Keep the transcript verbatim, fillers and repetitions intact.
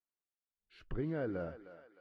Springerle.